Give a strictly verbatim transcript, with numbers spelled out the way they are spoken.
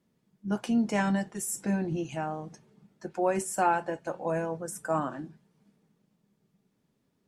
Looking down at the spoon he held, the boy saw that the oil was gone.